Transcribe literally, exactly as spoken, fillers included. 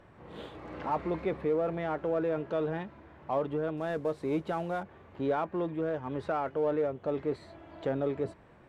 आप लोग के फेवर में ऑटो वाले अंकल हैं, और जो है मैं बस यही चाहूँगा कि आप लोग जो है हमेशा ऑटो वाले अंकल के चैनल के